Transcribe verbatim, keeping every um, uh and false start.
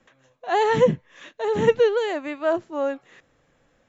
I I like to look at people phone